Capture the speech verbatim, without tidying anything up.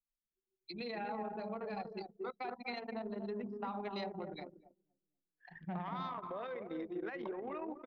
இல்லையா ஒருத்தன் போட்டிருக்கான் சிவகார்த்திகேயன் லிரிக்ஸ் நாமக்கல்லையா போட்டிருக்காங்க. ஆமா இதெல்லாம் எவ்வளவு